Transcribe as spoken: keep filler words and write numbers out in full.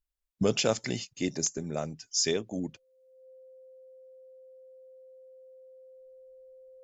Wirtschaftlich geht es dem Land sehr gut.